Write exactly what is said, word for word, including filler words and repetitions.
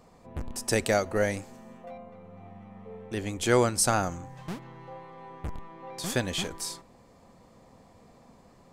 to take out Gray, leaving Joe and Sam to finish it.